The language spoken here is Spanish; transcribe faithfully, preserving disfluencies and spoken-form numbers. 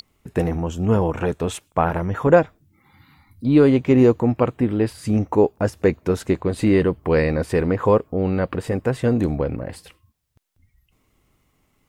tenemos nuevos retos para mejorar. Y hoy he querido compartirles cinco aspectos que considero pueden hacer mejor una presentación de un buen maestro.